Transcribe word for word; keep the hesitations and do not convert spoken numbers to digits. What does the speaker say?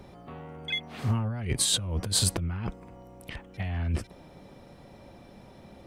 Alright, so this is the map, and